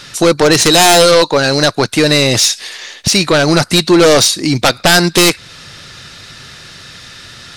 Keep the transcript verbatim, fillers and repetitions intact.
fue por ese lado, con algunas cuestiones, sí, con algunos títulos impactantes.